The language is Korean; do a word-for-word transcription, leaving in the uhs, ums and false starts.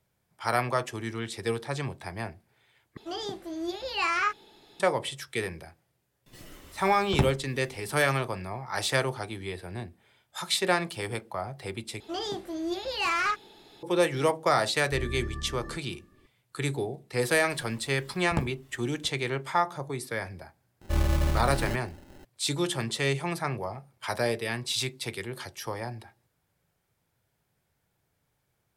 바람과 조류를 제대로 타지 못하면 꼼짝 없이 죽게 된다. 상황이 이럴진데 대서양을 건너 아시아로 가기 위해서는 확실한 계획과 대비책이 무엇보다 유럽과 아시아 대륙의 위치와 크기, 그리고 대서양 전체의 풍향 및 조류 체계를 파악하고 있어야 한다. 말하자면 지구 전체의 형상과 바다에 대한 지식 체계를 갖추어야 한다.